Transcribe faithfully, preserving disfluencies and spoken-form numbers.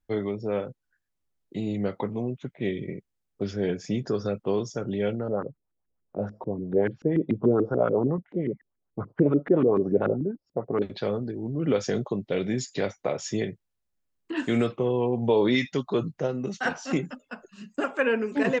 juego, o sea, y me acuerdo mucho que, pues, eh, sí, o sea, todos salían a, a esconderse y pues, o sea, uno que, creo que los grandes aprovechaban de uno y lo hacían contar que hasta cien y uno todo bobito contando hasta cien. Pero nunca le